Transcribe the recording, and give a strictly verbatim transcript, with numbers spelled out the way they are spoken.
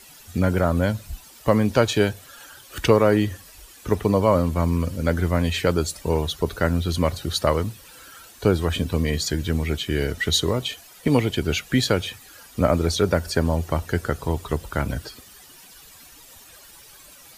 nagrane. Pamiętacie, wczoraj proponowałem Wam nagrywanie świadectw o spotkaniu ze zmartwychwstałym. To jest właśnie to miejsce, gdzie możecie je przesyłać i możecie też pisać na adres redakcja małpa k k k kropka net.